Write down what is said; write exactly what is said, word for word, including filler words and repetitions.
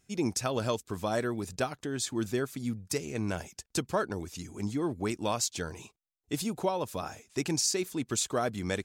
Leading telehealth provider with doctors who are there for you day and night to partner with you in your weight loss journey. If you qualify, they can safely prescribe you medication